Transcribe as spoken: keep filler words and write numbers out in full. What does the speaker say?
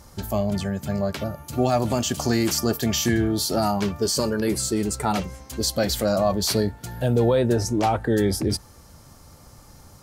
your phones or anything like that. We'll have a bunch of cleats, lifting shoes. Um, this underneath seat is kind of the space for that, obviously. And the way this locker is, is